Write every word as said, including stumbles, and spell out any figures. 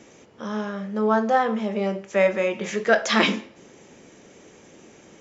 ah no wonder I'm having a very very difficult time